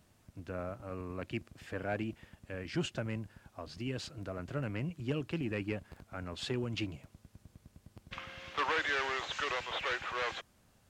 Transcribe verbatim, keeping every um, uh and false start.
de l'equip Ferrari eh, justament els dies de l'entrenament i el que li deia en el seu enginyer. The radio is good on the straight for us.